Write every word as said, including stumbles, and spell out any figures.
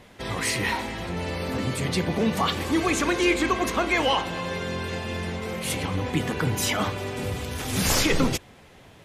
老师，焚诀这部功法，你为什么一直都不传给我？只要能变得更强，一切都。